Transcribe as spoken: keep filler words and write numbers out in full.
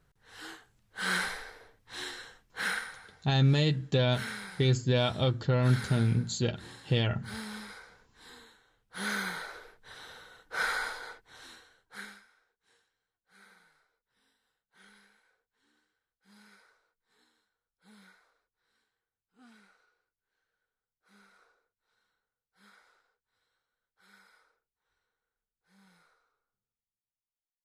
I made uh, his uh, acquaintance here.